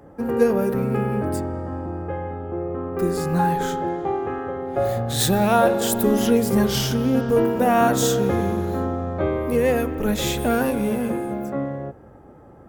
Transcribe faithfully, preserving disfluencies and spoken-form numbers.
говорить. Ты знаешь, жаль, что жизнь ошибок наших не прощает.